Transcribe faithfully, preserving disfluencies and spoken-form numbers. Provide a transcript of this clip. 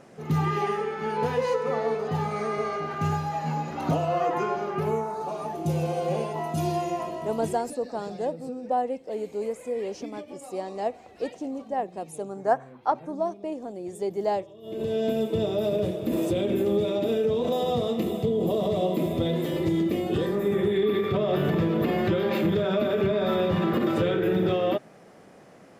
Ramazan Sokağı'nda bu mübarek ayı doyasıya yaşamak isteyenler etkinlikler kapsamında Abdullah Beyhan'ı izlediler.